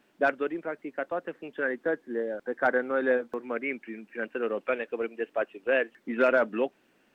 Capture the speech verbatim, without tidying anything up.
dar dorim practic ca toate funcționalitățile pe care noi le urmărim prin finanțări europene, că vorbim de spații verzi, izolarea bloc,